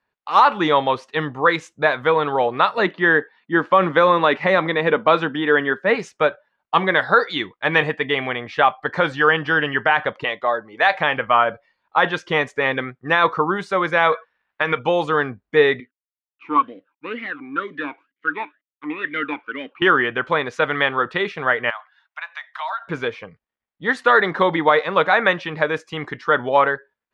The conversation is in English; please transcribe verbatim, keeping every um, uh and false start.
oddly almost embraced that villain role. Not like your your fun villain, like, hey, I'm going to hit a buzzer beater in your face, but I'm going to hurt you and then hit the game-winning shot because you're injured and your backup can't guard me. That kind of vibe. I just can't stand him. Now Caruso is out, and the Bulls are in big trouble. They have no depth. Forget, I mean, they have no depth at all, period. They're playing a seven-man rotation right now. But at the guard position, you're starting Coby White. And look, I mentioned how this team could tread water.